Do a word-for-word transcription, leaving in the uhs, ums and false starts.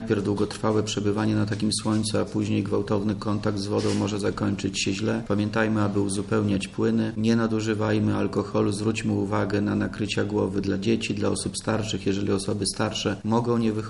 Najpierw długotrwałe przebywanie na takim słońcu, a później gwałtowny kontakt z wodą może zakończyć się źle. Pamiętajmy, aby uzupełniać płyny. Nie nadużywajmy alkoholu. Zwróćmy uwagę na nakrycia głowy dla dzieci, dla osób starszych. Jeżeli osoby starsze mogą nie wychodzić